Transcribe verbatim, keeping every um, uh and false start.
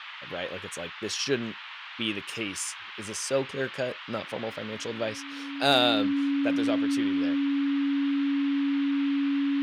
right? Like, it's like, this shouldn't be the case. Is this so clear cut, not formal financial advice, um, that there's opportunity there?